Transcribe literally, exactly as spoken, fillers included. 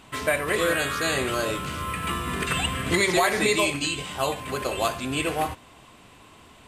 better written. You know what I'm saying? Like, you mean why do people do you need help with a watch? Do you need a watch?